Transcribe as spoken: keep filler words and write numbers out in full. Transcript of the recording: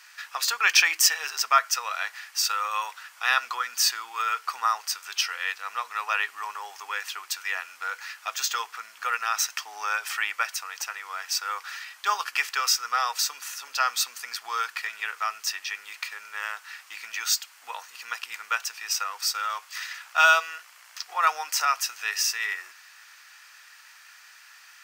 I'm still going to treat it as a back to lay, so I am going to uh, come out of the trade. I'm not going to let it run all the way through to the end, but I've just opened, got a nice little uh, free bet on it anyway. So don't look a gift horse in the mouth. Some sometimes some things work in your advantage, and you can uh, you can just well you can make it even better for yourself. So um, what I want out of this is